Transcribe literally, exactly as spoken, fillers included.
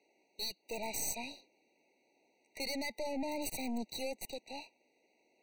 いってらっしゃい。車とおまわりさんに気をつけて。